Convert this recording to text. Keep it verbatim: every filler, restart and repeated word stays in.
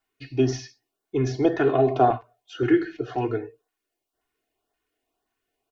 bis ins Mittelalter zurückverfolgen.